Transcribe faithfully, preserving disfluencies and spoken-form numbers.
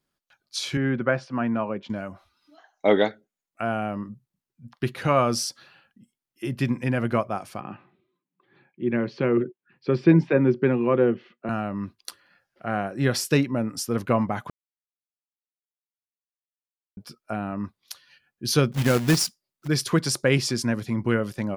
To the best of my knowledge, no. Okay. Um, because it didn't, it never got that far. You know, so so since then, there's been a lot of um, uh, you know statements that have gone backward. Um, so you know this this Twitter Spaces and everything blew everything up.